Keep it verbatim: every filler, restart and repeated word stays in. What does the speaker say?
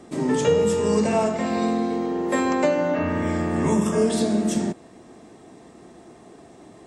不长出大地，如何生出？